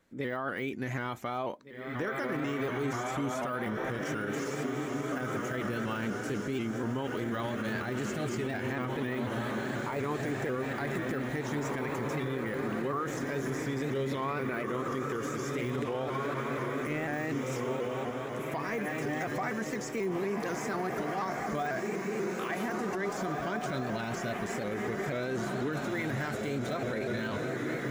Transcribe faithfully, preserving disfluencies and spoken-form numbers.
They are eight and a half out. They're going to need at least two starting pitchers at the trade deadline to be remotely relevant. I just don't see that happening. I don't think they're. I think their pitching is going to continue to get worse as the season goes on. I don't think they're sustainable. And five, a five or six game lead does sound like a lot, but I had to drink some punch on the last episode because we're three and a half games up right now.